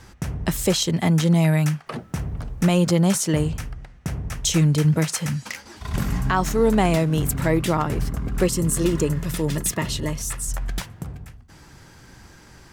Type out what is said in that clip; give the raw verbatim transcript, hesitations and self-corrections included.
Efficient engineering. Made in Italy. Tuned in Britain. Alfa Romeo meets ProDrive, Britain's leading performance specialists.